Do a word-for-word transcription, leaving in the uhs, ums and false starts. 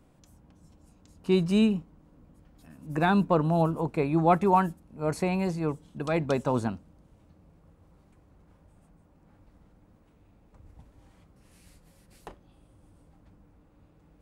kg gram per mole. Okay, you what you want you are saying is you divide by one thousand.